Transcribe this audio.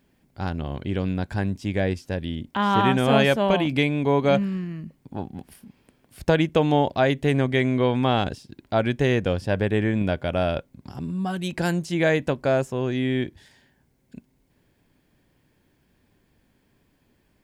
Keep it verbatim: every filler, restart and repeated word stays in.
あのいろんな勘違いしたりしてるのはやっぱり言語が、うん、ふたりとも相手の言語をまあある程度喋れるんだからあんまり勘違いとかそういう